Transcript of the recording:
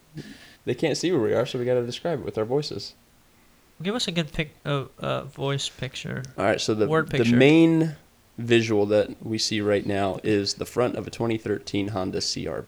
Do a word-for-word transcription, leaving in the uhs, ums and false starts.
They can't see where we are, so we got to describe it with our voices. Give us a good pic, uh, uh, voice picture. All right, so the Word the picture. main visual that we see right now is the front of a twenty thirteen Honda C R